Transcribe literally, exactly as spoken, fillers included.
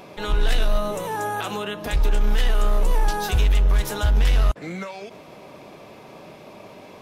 No layoff, I moved the pack through the mail. She giving brain till I mail. No.